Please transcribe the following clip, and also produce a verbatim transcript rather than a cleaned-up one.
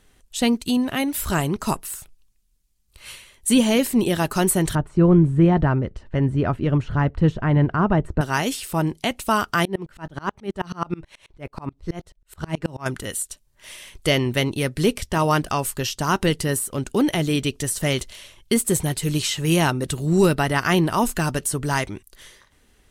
schenkt ihnen einen freien Kopf. Sie helfen ihrer Konzentration sehr damit, wenn Sie auf Ihrem Schreibtisch einen Arbeitsbereich von etwa einem Quadratmeter haben, der komplett freigeräumt ist. Denn wenn Ihr Blick dauernd auf Gestapeltes und Unerledigtes fällt, ist es natürlich schwer, mit Ruhe bei der einen Aufgabe zu bleiben.